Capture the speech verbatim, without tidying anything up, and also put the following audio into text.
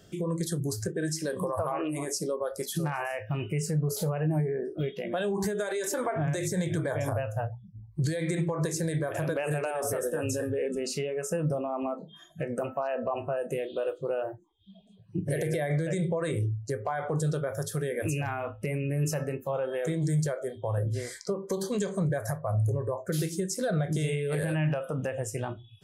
কোনো কিছু বুঝতে পেরেছিলেন, কোনো হাড় ভেঙেছিল বা কিছু? না, এখন কিছু বুঝতে পারিনি ওই ওই টাইম। মানে উঠে দাঁড়িয়েছেন বাট দেখছেন একটু ব্যথা ব্যথা দুই একদিন পর দেখছেন এই ব্যথাটা ব্যথাটা বেশি হয়ে গেছে। দোনো আমার একদম পায়ে বাম পায়ে দিয়ে একবারে পুরো। এটা কি এক দুই দিন পরেই যে পায়ে পর্যন্ত ব্যথা ছড়িয়ে গেছে? না, তিন দিন চার দিন পরে। তিন দিন চার দিন পরে। তো প্রথম যখন ব্যথা পান কোনো ডক্টর দেখিয়েছিলেন নাকি? ওইখানে ডক্টর দেখাছিলাম।